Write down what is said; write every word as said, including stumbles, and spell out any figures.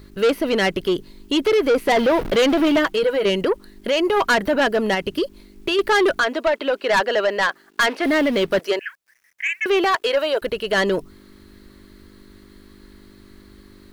వేసవి నాటికి, ఇతర దేశాల్లో రెండు వేల ఇరవై రెండు రెండో అర్ధభాగం నాటికి టీకాలు అందుబాటులోకి రాగలవన్న అంచనాల నేపథ్యంలో రెండు వేల ఇరవై ఒకటికి గాను